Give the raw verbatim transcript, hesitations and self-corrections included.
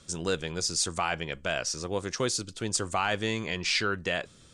isn't living. This is surviving at best. It's like, well, if your choice is between surviving and sure death,